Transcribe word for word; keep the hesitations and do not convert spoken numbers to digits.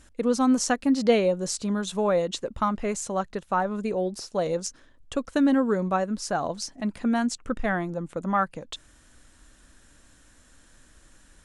It was on the second day of the steamer's voyage that Pompey selected five of the old slaves, took them in a room by themselves, and commenced preparing them for the market.